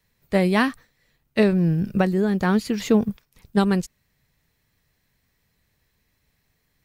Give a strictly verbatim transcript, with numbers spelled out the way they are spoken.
Da jeg øhm, var leder af en daginstitution, når man